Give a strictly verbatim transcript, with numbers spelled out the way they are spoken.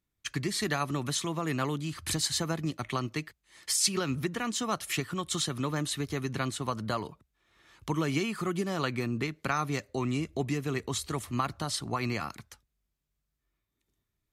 Kdysi dávno veslovali na lodích přes severní Atlantik s cílem vydrancovat všechno, co se v novém světě vydrancovat dalo. Podle jejich rodinné legendy právě oni objevili ostrov Martha's Vineyard.